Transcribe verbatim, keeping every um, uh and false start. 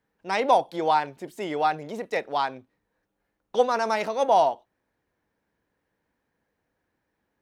ไหนบอกกี่วันสิบสี่วันถึงยี่สิบเจ็ดวันกรมอนามัยเขาก็บอก